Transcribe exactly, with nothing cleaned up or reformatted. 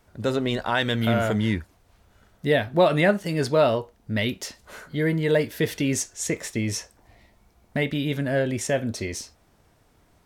It doesn't mean I'm immune uh, from you. Yeah. Well, and the other thing as well, mate, you're in your late fifties, sixties, maybe even early seventies.